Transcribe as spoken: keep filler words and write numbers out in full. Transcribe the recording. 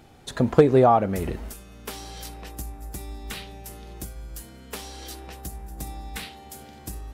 It's completely automated.